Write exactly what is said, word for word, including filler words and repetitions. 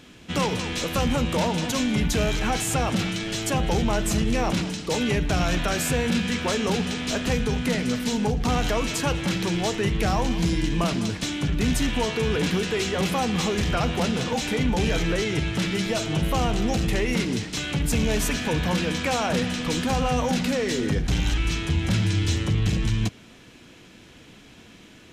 到返香港唔中意着黑衫，揸寶馬至啱，講嘢大大聲，啲鬼佬聽到驚，父母怕九七同我哋搞移民，點知過到嚟佢哋又返去打滾，屋企冇人理，日日唔返屋企，淨係識蒲唐人街同卡拉 OK。